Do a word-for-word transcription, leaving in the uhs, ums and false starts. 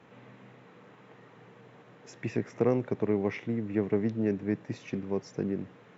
список стран которые вошли в евровидение две тысячи двадцать один